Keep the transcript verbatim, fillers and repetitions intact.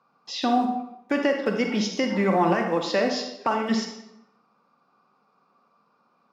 peut être dépistée durant la grossesse par une